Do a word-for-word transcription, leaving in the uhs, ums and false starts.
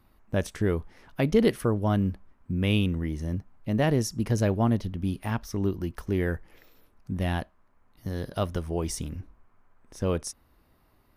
That's true. I did it for one main reason, and that is because I wanted it to be absolutely clear that uh, of the voicing. So it's